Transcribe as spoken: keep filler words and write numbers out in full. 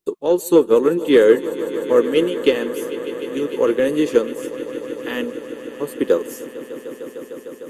He also volunteered for many camps, youth organizations, and hospitals.